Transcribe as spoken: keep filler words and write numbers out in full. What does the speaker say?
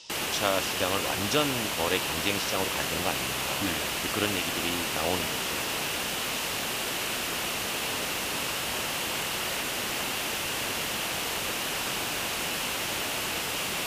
주차 시장을 완전 거래 경쟁 시장으로 가야 되는 거 아닙니까? 네. 그런 얘기들이 나오는 거죠.